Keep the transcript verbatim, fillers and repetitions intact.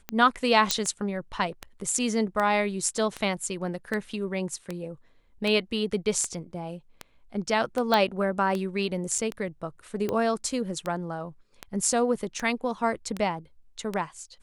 Knock the ashes from your pipe, the seasoned briar you still fancy when the curfew rings for you. May it be the distant day. And doubt the light whereby you read in the sacred book, for the oil too has run low. And so with a tranquil heart to bed, to rest.